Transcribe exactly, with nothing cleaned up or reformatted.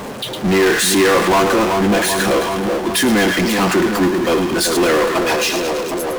Near Sierra Blanca, New Mexico, the two men encountered a group of Mescalero Apache.